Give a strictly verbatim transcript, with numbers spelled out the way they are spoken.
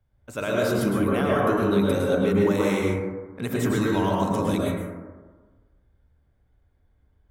I said I listen to right now are doing like the midway, and if it's really long, I'll do like